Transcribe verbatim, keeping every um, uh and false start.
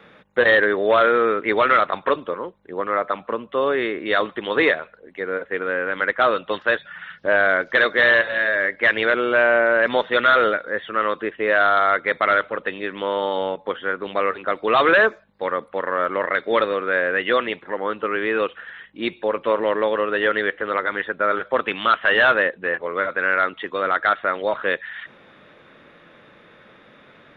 pero igual igual no era tan pronto, ¿no? Igual no era tan pronto y, y a último día, quiero decir, de, de mercado. Entonces, eh, creo que, que a nivel eh, emocional es una noticia que para el sportinguismo pues es de un valor incalculable, por, por los recuerdos de, de Johnny, por los momentos vividos y por todos los logros de Johnny vistiendo la camiseta del Sporting, más allá de, de volver a tener a un chico de la casa, un Guaje,